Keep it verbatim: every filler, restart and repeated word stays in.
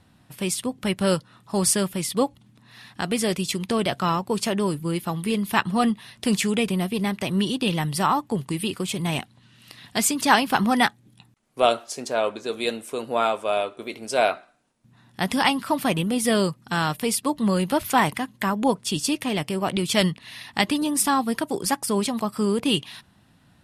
Facebook Paper, hồ sơ Facebook. À, bây giờ thì chúng tôi đã có cuộc trao đổi với phóng viên Phạm Huân, thường trú Đài Tiếng nói Việt Nam tại Mỹ để làm rõ cùng quý vị câu chuyện này ạ. À, xin chào anh Phạm Huân ạ. Vâng, xin chào biên tập viên Phương Hoa và quý vị thính giả. À, thưa anh, không phải đến bây giờ à, Facebook mới vấp phải các cáo buộc chỉ trích hay là kêu gọi điều trần. À, thế nhưng so với các vụ rắc rối trong quá khứ thì